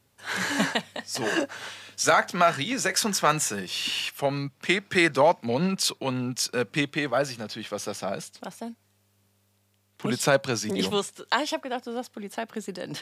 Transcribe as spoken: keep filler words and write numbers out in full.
So, sagt Marie, sechsundzwanzig, vom P P Dortmund. Und äh, P P weiß ich natürlich, was das heißt. Was denn? Polizeipräsidium. Ich wusste. Ah, ich habe gedacht, du sagst Polizeipräsident.